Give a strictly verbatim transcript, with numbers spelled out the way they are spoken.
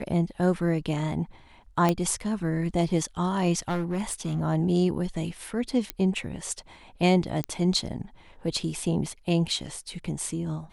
and over again, I discover that his eyes are resting on me with a furtive interest and attention which he seems anxious to conceal.